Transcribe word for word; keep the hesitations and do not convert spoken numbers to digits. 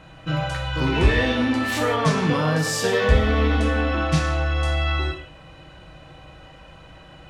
The wind from my sail